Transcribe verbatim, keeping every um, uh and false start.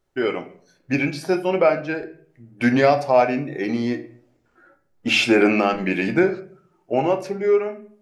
Diyorum. Birinci sezonu bence dünya tarihinin en iyi işlerinden biriydi. Onu hatırlıyorum.